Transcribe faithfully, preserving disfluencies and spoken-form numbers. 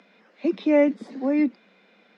Hey kids, what are you